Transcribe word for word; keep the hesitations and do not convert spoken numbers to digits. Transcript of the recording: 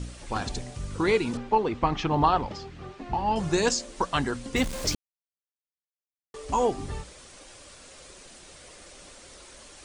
plastic, creating fully functional models. All this for under fifteen dollars. Oh!